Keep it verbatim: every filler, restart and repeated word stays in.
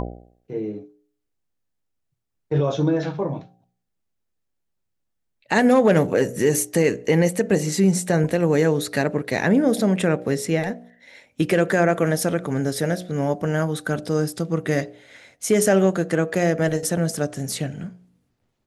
que, que lo asume de esa forma. Ah, no, bueno, pues este, en este preciso instante lo voy a buscar porque a mí me gusta mucho la poesía y creo que ahora con estas recomendaciones pues me voy a poner a buscar todo esto porque sí es algo que creo que merece nuestra atención, ¿no?